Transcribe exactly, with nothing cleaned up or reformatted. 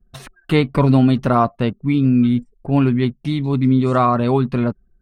che cronometrate, quindi con l'obiettivo di migliorare oltre la